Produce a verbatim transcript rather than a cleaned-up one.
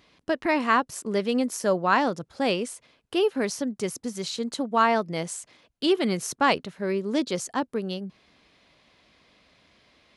But perhaps living in so wild a place gave her some disposition to wildness, even in spite of her religious upbringing.